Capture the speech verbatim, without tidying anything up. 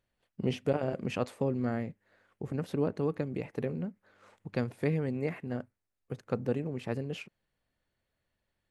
مش بقى مش اطفال معاه. وفي نفس الوقت هو كان بيحترمنا، وكان فاهم ان احنا متقدرين ومش عايزين نشرب.